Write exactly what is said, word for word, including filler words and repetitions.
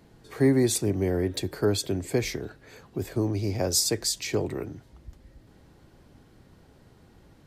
Previously married to Kirsten Fisher, with whom he has six children.